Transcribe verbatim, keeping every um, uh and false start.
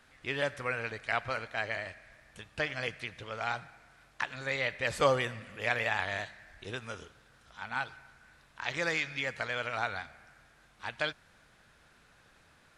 ஈழத்தமிழர்களை காப்பதற்காக திட்டங்களை தீட்டுவதால் அன்றைய டெசோவின் வேலையாக இருந்தது. ஆனால் அகில இந்திய தலைவர்களான அடல்